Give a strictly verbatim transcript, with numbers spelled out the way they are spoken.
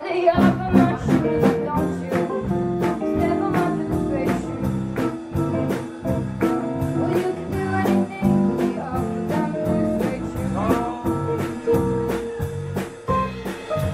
Stay up on my shoes, don't you step on my blue suede shoes. Well, you can do anything for me off of them blue suede shoes.